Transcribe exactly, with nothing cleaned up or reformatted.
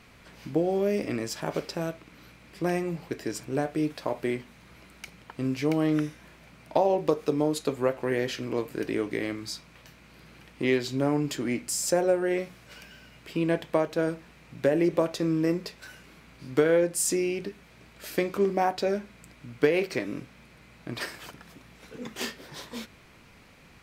Boy in his habitat, playing with his lappy-toppy, enjoying all but the most of recreational video games. He is known to eat celery, peanut butter, belly button lint, birdseed, finkel matter, bacon, and